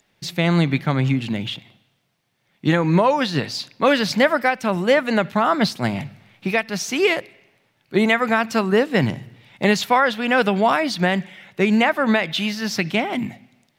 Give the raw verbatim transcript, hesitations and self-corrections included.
his family become a huge nation. You know, Moses, Moses never got to live in the promised land. He got to see it, but he never got to live in it. And as far as we know, the wise men, they never met Jesus again.